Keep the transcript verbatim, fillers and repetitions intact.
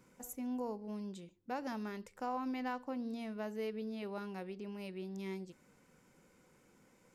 abasinga obungi bagamba nti kawoomerako nnyo enva z'ebinyeebwa nga birimu ebyennyanja.